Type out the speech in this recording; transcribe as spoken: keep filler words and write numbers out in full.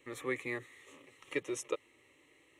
this weekend. Get this done.